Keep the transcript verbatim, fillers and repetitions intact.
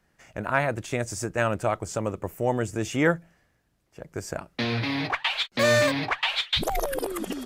And I had the chance to sit down and talk with some of the performers this year. Check this out.